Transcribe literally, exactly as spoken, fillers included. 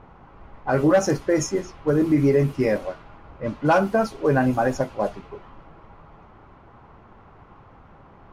Algunas especies pueden vivir en tierra, en plantas o en animales acuáticos.